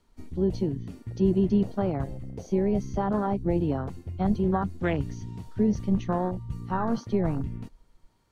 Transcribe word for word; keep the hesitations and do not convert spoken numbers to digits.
Bluetooth, D V D player, Sirius satellite radio, anti-lock brakes, cruise control, power steering.